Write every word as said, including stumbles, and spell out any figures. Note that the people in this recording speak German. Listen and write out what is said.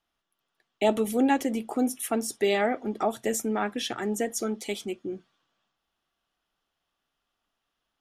Er bewunderte die Kunst von Spare und auch dessen magische Ansätze und Techniken.